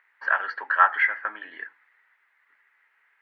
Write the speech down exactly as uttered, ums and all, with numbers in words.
aristokratischer Familie.